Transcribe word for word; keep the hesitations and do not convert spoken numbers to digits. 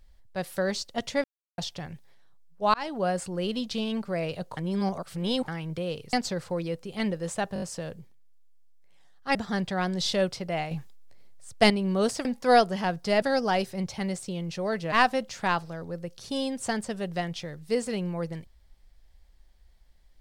But first, a trivia question. Why was Lady Jane Grey a Quanino for nine days? Answer for you at the end of this episode. I'm Hunter on the show today. Spending most of them thrilled to have Deb her life in Tennessee and Georgia. Avid traveler with a keen sense of adventure, visiting more than